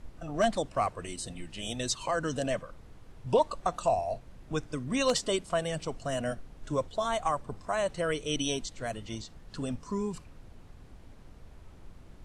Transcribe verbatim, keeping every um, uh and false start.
on rental properties in Eugene is harder than ever. Book a call with the Real Estate Financial Planner to apply our proprietary eighty-eight strategies to improve